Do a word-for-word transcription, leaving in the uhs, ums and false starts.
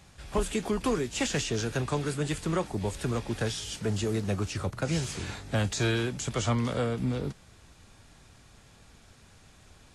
polskiej kultury. Cieszę się, że ten kongres będzie w tym roku, bo w tym roku też będzie o jednego Cichopka więcej. E, czy, przepraszam... E,